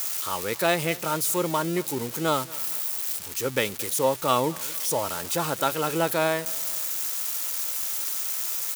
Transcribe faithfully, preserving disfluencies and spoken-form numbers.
हांवें काय हें ट्रांस्फर मान्य करूंक ना? म्हज्या बँकेचो अकावंट चोरांच्या हाताक लागला काय?